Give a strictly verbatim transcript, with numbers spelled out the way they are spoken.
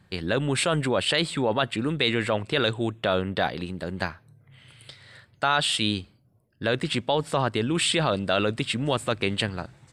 lỡ mua son rùa say chùa mà chữ luôn bề rồi rong theo lời hù trợn đại liên tận ta ta xì lỡ thì chỉ bao giờ thì lúc xí hận đỡ lỡ thì chỉ mua sao kiến chẳng là